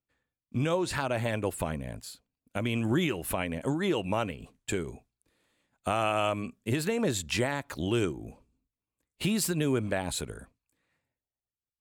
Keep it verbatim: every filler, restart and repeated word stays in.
knows how to handle finance. I mean, real finance, real money, too. Um, his name is Jack Lew. He's the new ambassador.